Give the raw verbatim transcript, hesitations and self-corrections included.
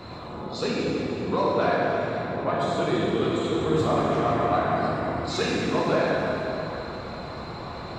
C. Rodan. Rice City's new supersonic shot. C. Rodan.